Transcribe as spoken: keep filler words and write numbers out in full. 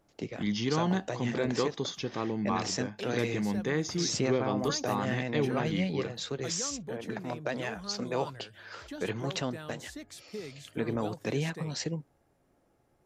Il girone comprende otto società lombarde, tre piemontesi, due valdostane e una ligure. Las montañas son de bosque, pero es mucha montaña. Lo que me gustaría conocer un